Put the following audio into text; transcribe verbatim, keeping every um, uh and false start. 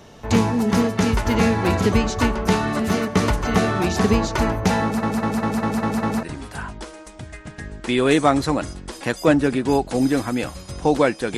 Do, do, do, do, do, reach the beach. Do, do, do, do, do, reach the beach. 입니다. 비오에이 방송은 객관적이고 공정하며 포괄적인